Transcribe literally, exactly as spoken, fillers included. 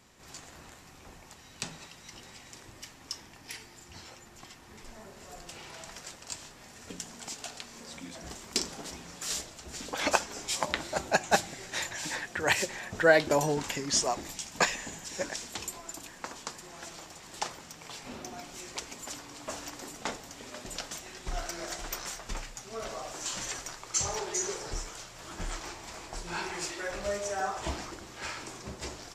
drag, drag the whole case up.